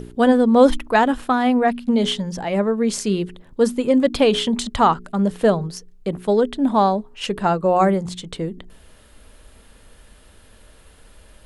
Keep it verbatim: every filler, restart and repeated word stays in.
One of the most gratifying recognitions I ever received was the invitation to talk on the films in Fullerton Hall, Chicago Art Institute.